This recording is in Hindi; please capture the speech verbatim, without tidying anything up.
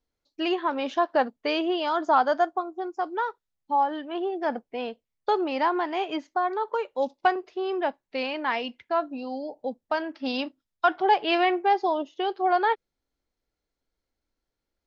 मोस्टली हमेशा करते ही हैं, और ज्यादातर फंक्शन सब ना हॉल में ही करते हैं। तो मेरा मन है इस बार ना कोई ओपन थीम रखते हैं, नाइट का व्यू, ओपन थीम। और थोड़ा इवेंट में सोच रही हूँ थोड़ा ना